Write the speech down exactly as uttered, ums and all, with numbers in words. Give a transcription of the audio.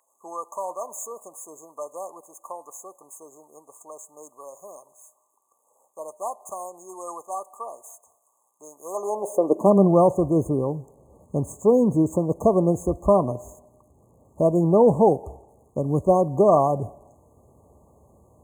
who are called uncircumcision by that which is called the circumcision in the flesh made by hands, that at that time ye were without Christ, being aliens from the commonwealth of Israel, and strangers from the covenants of promise, having no hope, and without God